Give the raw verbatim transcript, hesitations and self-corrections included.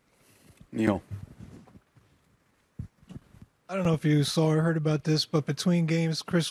Neil. I don't know if you saw or heard about this, but between games, Chris